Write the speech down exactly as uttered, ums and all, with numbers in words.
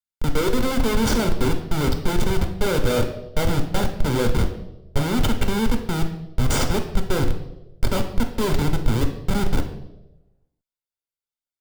Later on in the century, he was preaching to Florida, heading back to River. And he continued to feed and slip the bait, kept the vision to do it anything.